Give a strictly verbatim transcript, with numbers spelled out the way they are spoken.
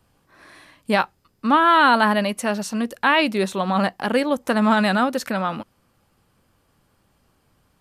Ja mä lähden itse asiassa nyt äitiyslomalle rilluttelemaan ja nautiskelemaan mun